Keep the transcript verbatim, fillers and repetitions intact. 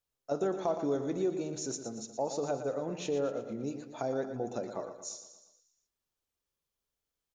Other popular video game systems also have their own share of unique pirate multicarts.